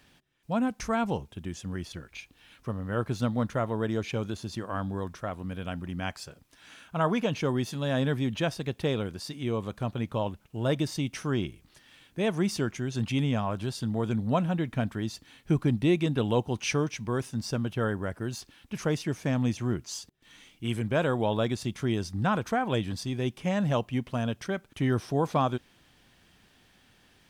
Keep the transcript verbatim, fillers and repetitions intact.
Why not travel to do some research? From America's number one travel radio show, this is your Arm World Travel Minute. I'm Rudy Maxa. On our weekend show recently, I interviewed Jessica Taylor, the C E O of a company called Legacy Tree. They have researchers and genealogists in more than one hundred countries who can dig into local church, birth, and cemetery records to trace your family's roots. Even better, while Legacy Tree is not a travel agency, they can help you plan a trip to your forefathers.